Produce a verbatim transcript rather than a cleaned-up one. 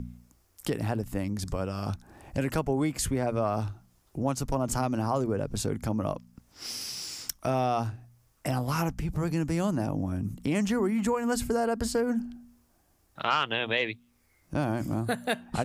getting ahead of things, but uh, in a couple weeks we have a Once Upon a Time in Hollywood episode coming up. Uh, and a lot of people are going to be on that one. Andrew, were you joining us for that episode? I don't know, maybe. All right, well. I